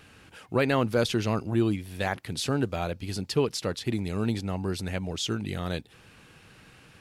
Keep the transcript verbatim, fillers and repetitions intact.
Right now, investors aren't really that concerned about it because until it starts hitting the earnings numbers and they have more certainty on it,